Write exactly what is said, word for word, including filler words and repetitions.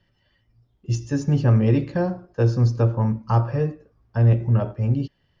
Ist es nicht Amerika, das uns davon abhält, eine unabhängige